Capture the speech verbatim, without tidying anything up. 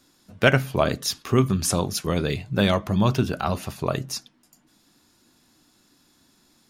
Beta flights prove themselves worthy, they are promoted to Alpha flights.